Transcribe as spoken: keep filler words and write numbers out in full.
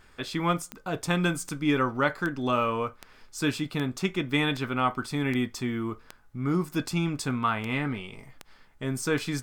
She wants attendance to be at a record low so she can take advantage of an opportunity to move the team to Miami. And so she's